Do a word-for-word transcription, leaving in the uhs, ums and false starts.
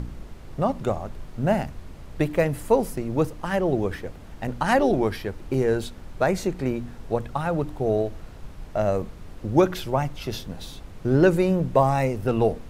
not God, man, became filthy with idol worship. And idol worship is basically what I would call uh, works righteousness, living by the law.